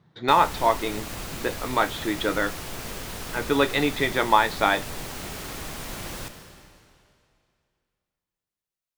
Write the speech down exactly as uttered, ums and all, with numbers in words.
not talking much to each other. I feel like any change on my side